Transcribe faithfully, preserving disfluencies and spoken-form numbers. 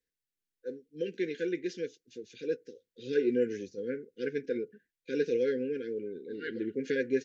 ممكن يخلي الجسم في حاله هاي انرجي، تمام؟ عارف انت حاله الهاي عموما او اللي بيكون فيها الجسم